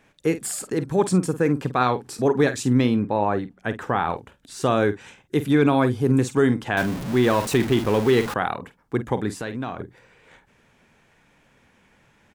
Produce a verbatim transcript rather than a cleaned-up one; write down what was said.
It's important to think about what we actually mean by a crowd. So if you and I in this room, Ken, we are two people, are we a crowd? We'd probably say no.